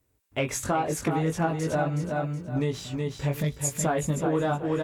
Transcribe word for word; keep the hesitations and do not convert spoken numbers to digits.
extra es gewählt hat, ähm, ähm, nicht, nicht perfekt zeichnen oder, oder